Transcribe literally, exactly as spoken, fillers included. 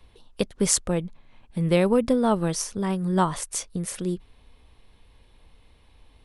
it whispered, and there were the lovers lying lost in sleep.